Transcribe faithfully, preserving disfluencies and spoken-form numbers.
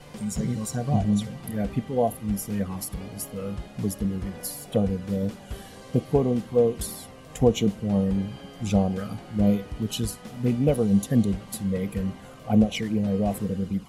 Things like Hills Have Eyes. Mm-hmm. Right? Yeah, people often say Hostel was the was the movie that started the the quote unquote torture porn genre, right? Which is they'd never intended to make, and I'm not sure Eli Roth would ever be